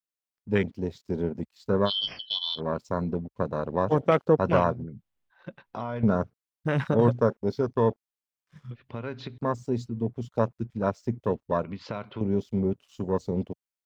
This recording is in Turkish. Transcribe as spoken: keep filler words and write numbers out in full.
Denkleştirirdik. İşte ben var, sende bu kadar var. Ortak Hadi toplar. abim. Aynen. Ortaklaşa top. Para çıkmazsa işte dokuz katlı plastik top var. Bir sert vuruyorsun böyle Tsubasa'nın topu